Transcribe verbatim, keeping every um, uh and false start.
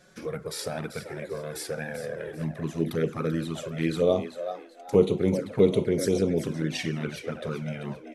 vorrei passare perché dicono essere non plus ultra del paradiso sull'isola. Puerto, Prin- Puerto Princesa è molto più vicino rispetto al mio.